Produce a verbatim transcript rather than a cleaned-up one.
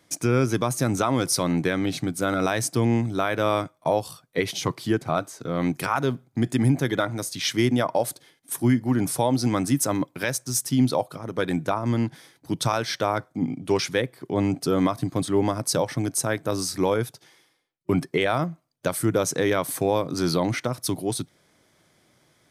Sebastian Samuelsson, der mich mit seiner Leistung leider auch echt schockiert hat. Ähm, gerade mit dem Hintergedanken, dass die Schweden ja oft früh gut in Form sind. Man sieht es am Rest des Teams, auch gerade bei den Damen, brutal stark durchweg. Und äh, Martin Ponsiluoma hat es ja auch schon gezeigt, dass es läuft. Und er, dafür, dass er ja vor Saisonstart so große